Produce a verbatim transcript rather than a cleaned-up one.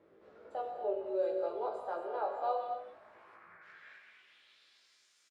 Trong hồn người có ngọn sóng nào không?